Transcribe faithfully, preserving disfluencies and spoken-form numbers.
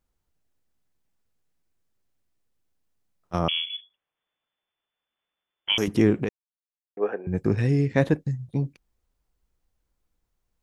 Ờ, tôi chưa để với hình này tôi thấy khá thích.